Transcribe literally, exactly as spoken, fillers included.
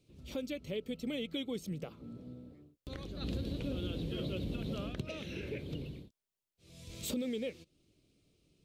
현재 대표팀을 이끌고 있습니다. 손흥민은